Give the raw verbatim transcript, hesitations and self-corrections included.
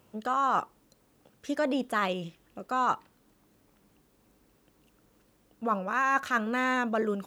ก็พี่ก็ดีใจแล้วก็หวังว่าครั้งหน้าบอลลูน